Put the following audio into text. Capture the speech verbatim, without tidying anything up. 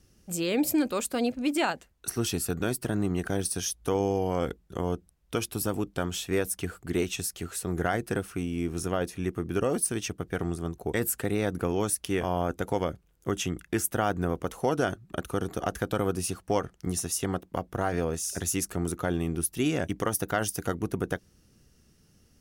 надеемся на то, что они победят. Слушай, с одной стороны, мне кажется, что вот, то, что зовут там шведских, греческих сонграйтеров и вызывают Филиппа Бедровицевича по первому звонку, это скорее отголоски э, такого очень эстрадного подхода, от, от которого до сих пор не совсем оправилась российская музыкальная индустрия, и просто кажется, как будто бы так